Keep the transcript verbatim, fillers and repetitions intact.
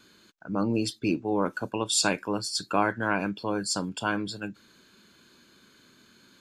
Among these people were a couple of cyclists, a gardener I employed sometimes, and a